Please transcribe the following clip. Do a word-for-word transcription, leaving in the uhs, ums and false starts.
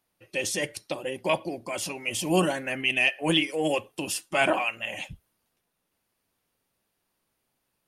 Sektori kogukasumi suurenemine oli ootuspärane.